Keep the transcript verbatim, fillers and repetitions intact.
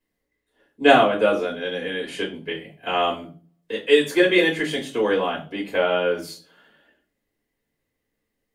No, it doesn't, and it and it shouldn't be. Um, it it's gonna be an interesting storyline because